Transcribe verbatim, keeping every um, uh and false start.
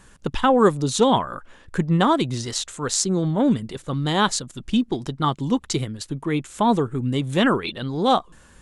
The power of the Tsar could not exist for a single moment if the mass of the people did not look to him as the great father whom they venerate and love.